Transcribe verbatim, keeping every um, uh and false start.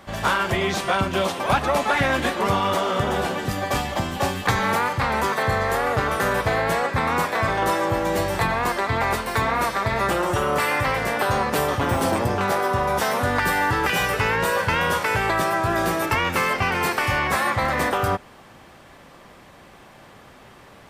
I'm eastbound, just watch old bandit run.